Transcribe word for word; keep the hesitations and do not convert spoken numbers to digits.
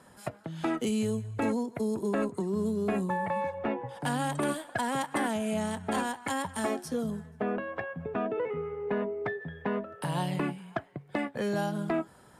You, ooh, ooh, ooh, ooh. I, I, I, I, I, I, I do. I love